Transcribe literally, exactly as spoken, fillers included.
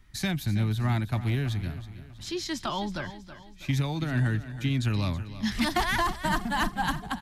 Simpson that was around a couple years ago. She's just older. She's older and her jeans are lower.